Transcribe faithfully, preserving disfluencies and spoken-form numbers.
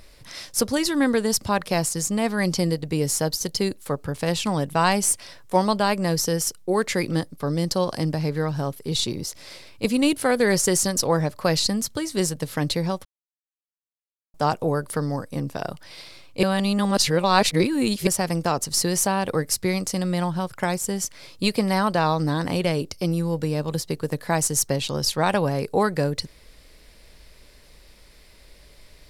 So please remember, this podcast is never intended to be a substitute for professional advice, formal diagnosis, or treatment for mental and behavioral health issues. If you need further assistance or have questions, please visit the frontier health dot org for more info. If anyone is having thoughts of suicide or experiencing a mental health crisis, you can now dial nine eight eight and you will be able to speak with a crisis specialist right away, or go to